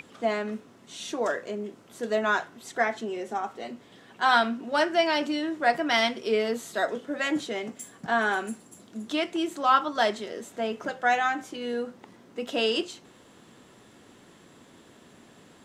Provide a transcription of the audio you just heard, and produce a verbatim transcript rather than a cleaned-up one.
them short, and so they're not scratching you as often. Um, one thing I do recommend is start with prevention. Um, get these lava ledges. They clip right onto the cage.